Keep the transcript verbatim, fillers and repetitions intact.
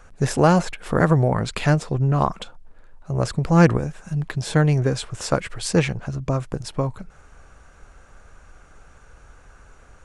This last forevermore is cancelled not, unless complied with, and concerning this with such precision as above been spoken.